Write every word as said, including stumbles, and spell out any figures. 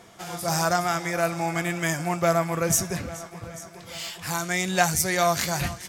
حرم امیرالمومنین مهمون برامون رسیده. همه این لحظه آخر